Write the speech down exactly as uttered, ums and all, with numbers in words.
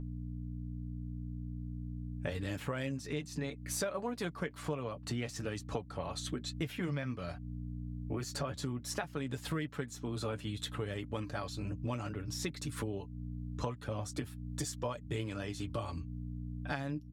Hey there, friends, it's Nick. So I want to do a quick follow-up to yesterday's podcast, which, if you remember, was titled Staffily, the three principles I've used to create one thousand one hundred sixty-four podcasts if, despite being a lazy bum. And